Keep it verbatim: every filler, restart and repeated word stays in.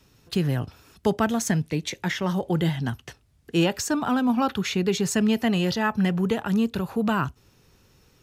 Tivil. Popadla jsem tyč a šla ho odehnat. Jak jsem ale mohla tušit, že se mě ten jeřáb nebude ani trochu bát?